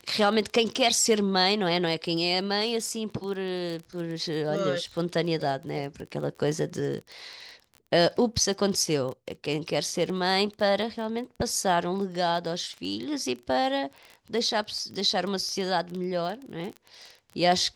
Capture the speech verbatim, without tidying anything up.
que realmente quem quer ser mãe, não é? Não é quem é mãe assim por, por olha, espontaneidade, não é? Por aquela coisa de uh, ups, aconteceu. É quem quer ser mãe para realmente passar um legado aos filhos e para deixar, deixar uma sociedade melhor, não é? E acho